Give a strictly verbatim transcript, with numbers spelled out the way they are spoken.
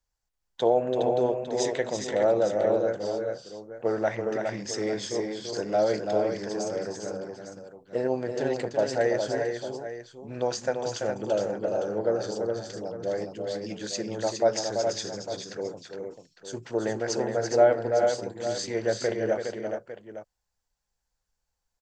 Todo el mundo dice que controla las drogas, pero la gente que dice eso, usted la ve y todo el día se está drogando. En el momento en el que pasa eso, no están controlando la droga, la droga los está controlando a ellos y ellos tienen una falsa sensación de control. Su problema es aún más grave porque usted inclusive ya perdió la